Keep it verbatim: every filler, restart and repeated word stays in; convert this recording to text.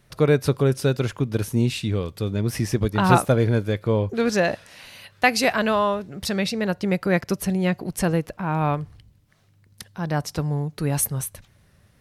hardcore je cokoliv, co je trošku drsnějšího. To nemusí si pod tím Aha. představit hned jako... Dobře. Takže ano, přemýšlíme nad tím, jako jak to celý nějak ucelit a, a dát tomu tu jasnost.